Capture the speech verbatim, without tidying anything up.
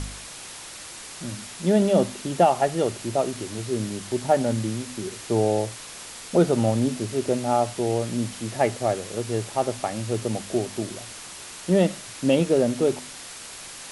嗯，因为你有提到，还是有提到一点，就是你不太能理解说为什么你只是跟他说你骑太快了，而且他的反应会这么过度了。因为每一个人对